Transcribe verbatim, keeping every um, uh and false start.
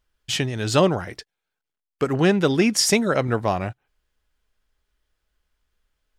in his own right. But when the lead singer of Nirvana